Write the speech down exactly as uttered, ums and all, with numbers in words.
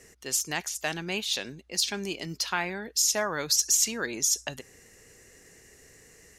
This next animation is from the entire Seiros series of the